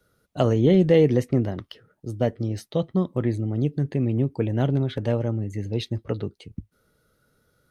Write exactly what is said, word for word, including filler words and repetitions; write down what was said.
Але є ідеї для сніданків, здатні істотно урізноманітнити меню кулінарними шедеврами зі звичних продуктів.